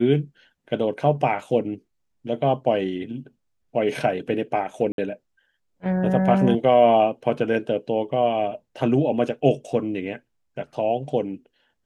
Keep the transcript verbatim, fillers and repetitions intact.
กระโดดเข้าป่าคนแล้วก็ปล่อยปล่อยไข่ไปในป่าคนเนี่ยแหละอืแล้วสักพักหนึ่งก็มพอเจริญเติบโตก็ทะลุออกมาจากอกคนอย่างเงี้ยจากท้องคน